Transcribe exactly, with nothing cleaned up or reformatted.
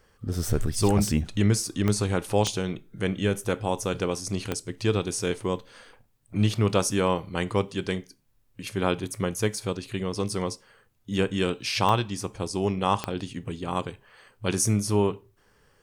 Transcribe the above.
Das ist halt richtig so. Und ihr müsst, ihr müsst euch halt vorstellen, wenn ihr jetzt der Part seid, der was es nicht respektiert hat, das Safe Word, nicht nur, dass ihr, mein Gott, ihr denkt, ich will halt jetzt meinen Sex fertig kriegen oder sonst irgendwas, ihr, ihr schadet dieser Person nachhaltig über Jahre. Weil das sind so,